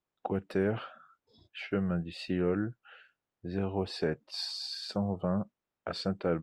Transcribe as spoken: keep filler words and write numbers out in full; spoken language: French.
Quater, chemin du Silhol, zéro sept, cent vingt à Saint-Alban